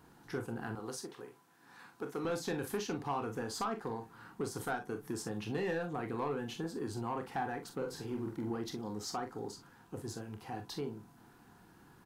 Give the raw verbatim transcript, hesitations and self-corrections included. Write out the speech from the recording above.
driven analytically. But the most inefficient part of their cycle was the fact that this engineer, like a lot of engineers, is not a C A D expert, so he would be waiting on the cycles of his own C A D team.